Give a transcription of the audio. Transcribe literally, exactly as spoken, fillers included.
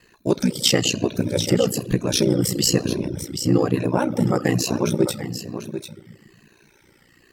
Отклики чаще будут конвертироваться в приглашение на собеседование, но релевантная вакансия может быть, может быть